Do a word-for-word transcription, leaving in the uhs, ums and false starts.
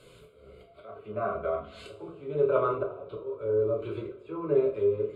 raffinata, come ci viene tramandato, eh, l'amplificazione è